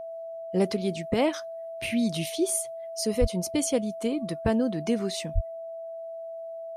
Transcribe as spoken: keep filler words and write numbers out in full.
L'atelier du père, puis du fils, se fait une spécialité de panneaux de dévotion.